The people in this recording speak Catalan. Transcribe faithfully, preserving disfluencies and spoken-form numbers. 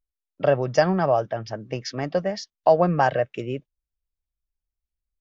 Rebutjant una volta els antics mètodes, Owen va readquirir